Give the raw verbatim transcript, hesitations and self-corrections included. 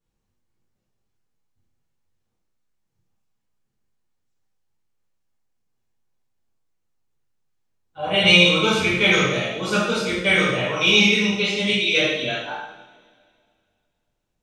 अरे नहीं, वो तो स्क्रिप्टेड होता है, वो सब तो स्क्रिप्टेड होता है, वो नीति मुकेश ने भी क्लियर किया था।